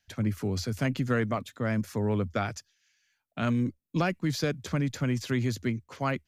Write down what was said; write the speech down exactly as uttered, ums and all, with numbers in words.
twenty-four. So thank you very much, Graham, for all of that. Um, like we've said, twenty twenty-three has been quite